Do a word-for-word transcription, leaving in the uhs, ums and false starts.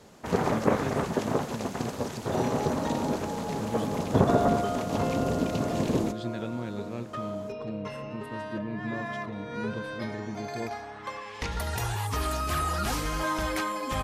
Généralement, elle râle quand, quand on fasse des longues marches, quand on doit faire une